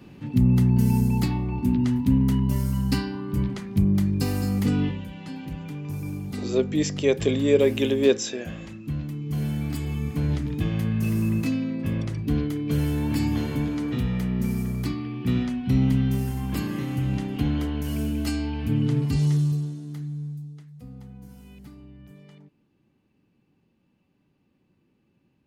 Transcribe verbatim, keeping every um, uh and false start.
Записки ательера Гельвеция.